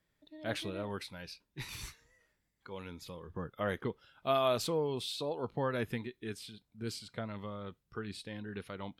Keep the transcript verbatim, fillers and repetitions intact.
Actually, that works nice. Going in the Salt Report. All right, cool. Uh, so Salt Report, I think it's just, this is kind of a pretty standard. If I don't